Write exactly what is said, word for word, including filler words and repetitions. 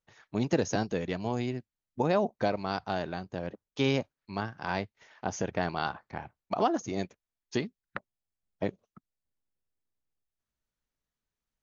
Muy interesante, deberíamos ir. Voy a buscar más adelante a ver qué más hay acerca de Madagascar. Vamos a la siguiente, ¿sí? Eh,